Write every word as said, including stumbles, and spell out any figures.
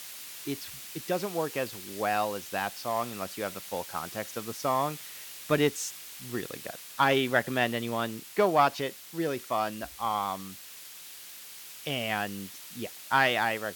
it's it doesn't work as well as that song unless you have the full context of the song, but it's really good. I recommend anyone go watch it. Really fun. Um, and yeah, I I recommend